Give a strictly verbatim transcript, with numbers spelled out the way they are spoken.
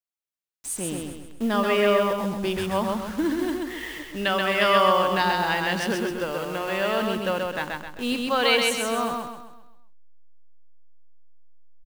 Sí, no, no veo un pijo, no veo nada en absoluto, no veo ni torta. Y por eso